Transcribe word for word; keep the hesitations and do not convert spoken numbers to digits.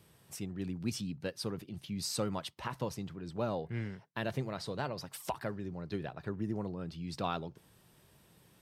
and really witty, but sort of infuse so much pathos into it as well. Mm. And I think when I saw that, I was like, fuck, I really want to do that. Like, I really want to learn to use dialogue